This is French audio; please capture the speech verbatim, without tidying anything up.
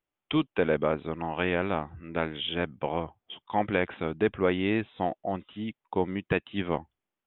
Toutes les bases non réelles d'algèbre complexe déployée sont anti-commutatives.